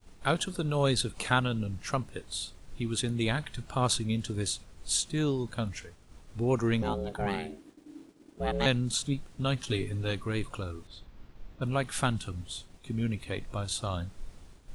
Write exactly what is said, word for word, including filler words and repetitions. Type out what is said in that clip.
Out of the noise of cannon and trumpets, he was in the act of passing into this still country, bordering on the grave, where men sleep nightly in their grave clothes, and like phantoms communicate by sign.